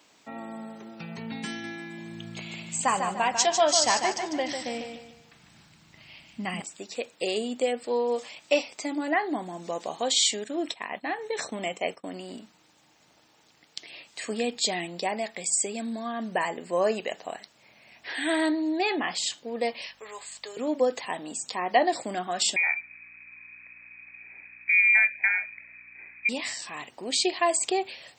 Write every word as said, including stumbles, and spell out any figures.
سلام بچه ها، شبتون بخیر. نزدیک عیده و احتمالاً مامان باباها شروع کردن به خونه تکونی. توی جنگل قصه ما هم بلوایی بپار. همه مشغول رفت و روب و تمیز کردن خونه هاشونن. یه خرگوشی هست که